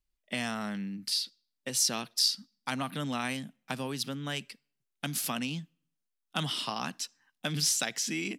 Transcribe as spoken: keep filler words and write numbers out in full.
and it sucked. I'm not gonna lie. I've always been like, I'm funny, I'm hot, I'm sexy,